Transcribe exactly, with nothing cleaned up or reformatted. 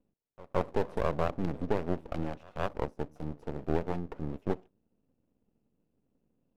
Auch der zu erwartende Widerruf einer Strafaussetzung zur Bewährung kann missglücken.